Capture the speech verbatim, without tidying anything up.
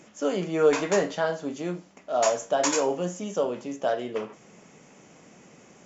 So if you were given a chance would you uh study overseas or would you study local